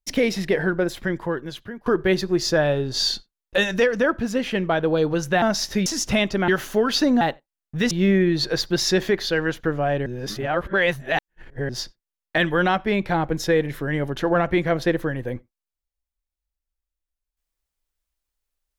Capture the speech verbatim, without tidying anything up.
these cases get heard by the Supreme Court, and the Supreme Court basically says, uh, their their position, by the way, was that this is tantamount. You're forcing that this use a specific service provider. This, yeah, and we're not being compensated for any overturn. We're not being compensated for anything.